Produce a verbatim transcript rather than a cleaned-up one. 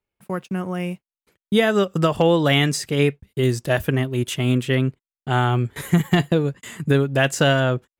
unfortunately. Yeah, the the whole landscape is definitely changing. Um, the, that's a